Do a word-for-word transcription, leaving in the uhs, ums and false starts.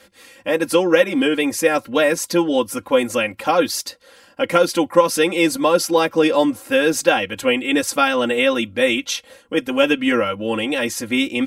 And it's already moving southwest towards the Queensland coast. A coastal crossing is most likely on Thursday between Innisfail and Airlie Beach, with the Weather Bureau warning a severe impact